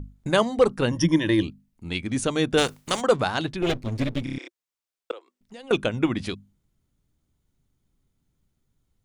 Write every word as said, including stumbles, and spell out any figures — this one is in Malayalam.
നമ്പർ ക്രഞ്ചിങ്ങിനിടയിൽ നികുതി സമയത്ത് നമ്മുടെ വാലറ്റുകളെ പുഞ്ചിരിപ്പിക്കുക ഞങ്ങൾ കണ്ടുപിടിച്ചു.